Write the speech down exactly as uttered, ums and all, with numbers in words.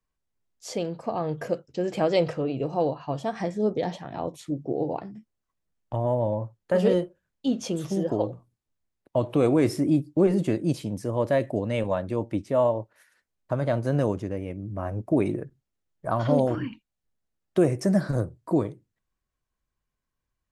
情况可就是条件可以的话，我好像还是会比较想要出国玩。哦，但是疫情之后，哦，对，我也是疫，我也是觉得疫情之后在国内玩就比较，坦白讲，真的我觉得也蛮贵的。然后，对，真的很贵。